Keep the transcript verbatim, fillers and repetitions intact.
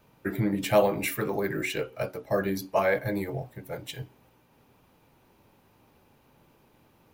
There can be challenge for the leadership at the party's biennial convention.